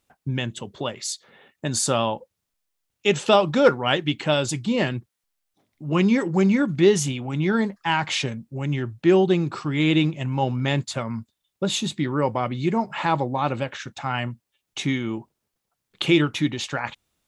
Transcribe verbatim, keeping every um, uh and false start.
mental place. And so it felt good, right? Because again, when you're, when you're busy, when you're in action, when you're building, creating, and momentum, let's just be real, Bobby, you don't have a lot of extra time to cater to distraction.